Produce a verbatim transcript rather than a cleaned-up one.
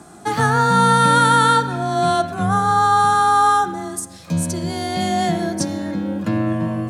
have a promise still to